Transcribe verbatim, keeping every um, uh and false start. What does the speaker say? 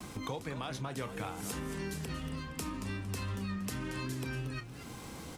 COPE más Mallorca.